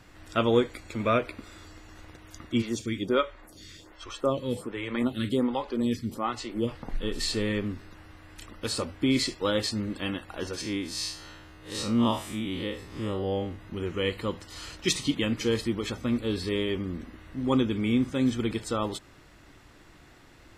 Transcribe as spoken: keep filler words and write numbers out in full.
have a look, come back. Easiest way to do it. So start off with A minor, and again we're not doing anything fancy here. It's um, it's a basic lesson, and as I say, it's, it's not really long with the record, just to keep you interested, which I think is um, one of the main things with a guitar.